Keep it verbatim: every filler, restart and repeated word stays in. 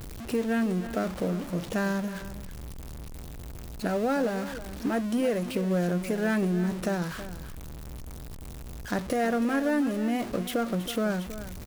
ki rangi papul otara lawala ma dyere kiwero ki rangi matar atero ma rangine ocwak ocwak